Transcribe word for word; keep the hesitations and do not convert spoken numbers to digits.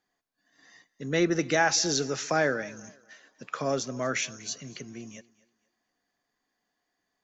It may be the gases of the firing that cause the Martians inconvenient.